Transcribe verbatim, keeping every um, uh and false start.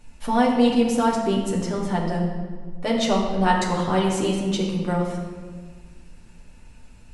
five medium-sized beets until tender, then chop and add to a highly seasoned chicken broth.